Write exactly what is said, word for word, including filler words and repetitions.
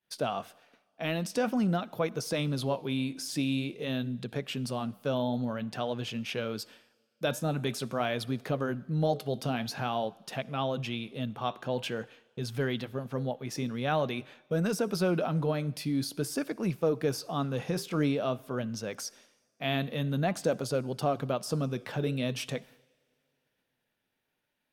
stuff. And it's definitely not quite the same as what we see in depictions on film or in television shows. That's not a big surprise. We've covered multiple times how technology in pop culture is very different from what we see in reality. But in this episode, I'm going to specifically focus on the history of forensics. And in the next episode, we'll talk about some of the cutting edge tech.